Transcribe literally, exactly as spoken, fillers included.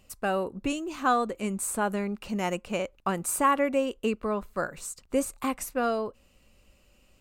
Expo being held in Southern Connecticut on Saturday, April first. This expo